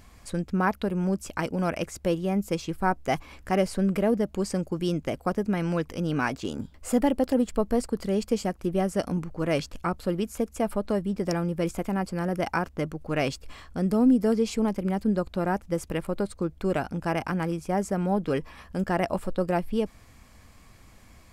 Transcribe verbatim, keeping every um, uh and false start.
Sunt martori muți ai unor experiențe și fapte care sunt greu de pus în cuvinte, cu atât mai mult în imagini. Sever Petrovici Popescu trăiește și activează în București. A absolvit secția foto-video de la Universitatea Națională de Arte București. În două mii douăzeci și unu a terminat un doctorat despre fotosculptură, în care analizează modul în care o fotografie